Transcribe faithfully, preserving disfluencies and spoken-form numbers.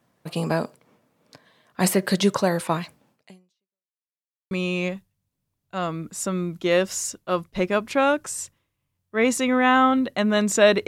talking about. I said, could you clarify? Me um, some gifs of pickup trucks racing around, and then said,